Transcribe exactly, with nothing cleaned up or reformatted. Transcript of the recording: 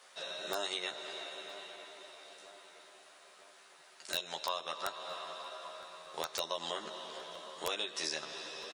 ما هي المطابقة والتضمن والالتزام؟